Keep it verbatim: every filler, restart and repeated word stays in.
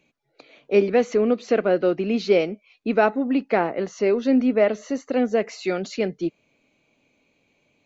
Ell va ser un observador diligent i va publicar els seus en diverses transaccions científiques.